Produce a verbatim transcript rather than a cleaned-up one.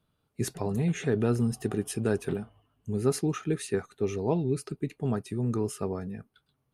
Исполняющий обязанности Председателя: Мы заслушали всех, кто желал выступить по мотивам голосования.